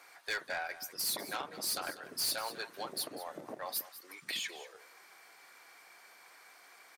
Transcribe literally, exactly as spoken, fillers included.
Their bags, the tsunami sirens sounded once more across the bleak shore.